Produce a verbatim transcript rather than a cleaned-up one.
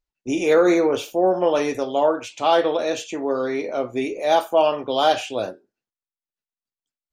The area was formerly the large tidal estuary of the Afon Glaslyn.